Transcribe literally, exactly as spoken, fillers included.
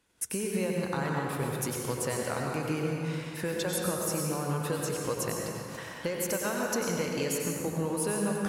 Ski werden einundfünfzig Prozent angegeben, für Jaskowski neunundvierzig Prozent. Letzterer hatte in der ersten Prognose noch